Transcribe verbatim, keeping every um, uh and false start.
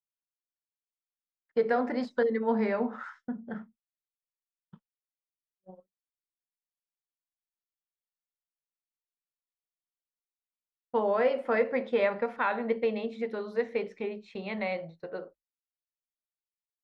Fiquei tão triste quando ele morreu. Foi, foi, porque é o que eu falo, independente de todos os efeitos que ele tinha, né? De todo...